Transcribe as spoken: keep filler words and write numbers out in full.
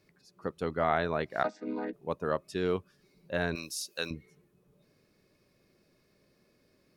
crypto guy, like asking like what they're up to, and and